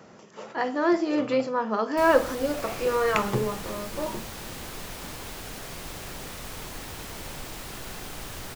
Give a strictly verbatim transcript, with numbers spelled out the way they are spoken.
I never see you drink so much water. Okay, you continue talking on, then I'll do water. Go.